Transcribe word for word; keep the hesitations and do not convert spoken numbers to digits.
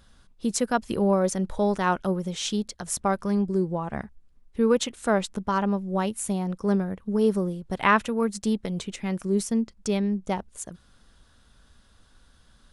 He took up the oars and pulled out over the sheet of sparkling blue water, through which at first the bottom of white sand glimmered wavily, but afterwards deepened to translucent, dim depths of